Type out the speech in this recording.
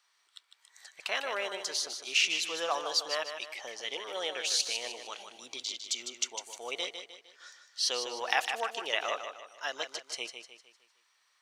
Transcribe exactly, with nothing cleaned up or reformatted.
I kind of ran into some issues with it on this map because I didn't really understand what I needed to do to avoid it. So after working it out, I like to take